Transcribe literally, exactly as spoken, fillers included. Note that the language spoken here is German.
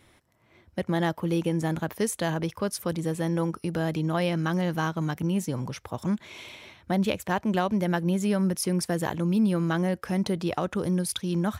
Mit meiner Kollegin Sandra Pfister habe ich kurz vor dieser Sendung über die neue Mangelware Magnesium gesprochen. Manche Experten glauben, der Magnesium- bzw. Aluminiummangel könnte die Autoindustrie noch